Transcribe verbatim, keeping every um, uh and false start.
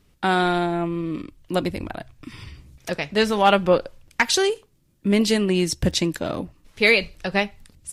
Um, let me think about it. Okay. There's a lot of book. Actually, Min Jin Lee's Pachinko. Period. Okay.